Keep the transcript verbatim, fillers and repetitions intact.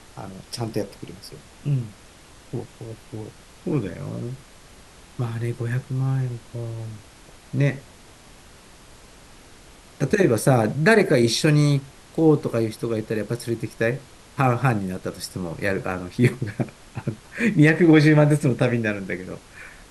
あの、ちゃんとやってくれますよ。うん。そうそうそう。そうだよ。まあね、ごひゃくまん円か。ね。例えばさ、誰か一緒に行こうとかいう人がいたらやっぱ連れてきたい。半々になったとしても、やる、あの、費用があのにひゃくごじゅうまんずつの旅になるんだけど。